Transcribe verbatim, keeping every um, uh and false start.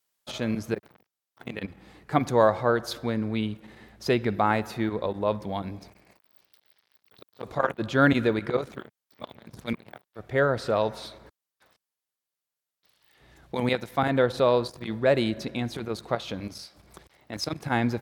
questions that come to our hearts when we say goodbye to a loved one. So part of the journey that we go through moments when we have to prepare ourselves, when we have to find ourselves to be ready to answer those questions. And sometimes, if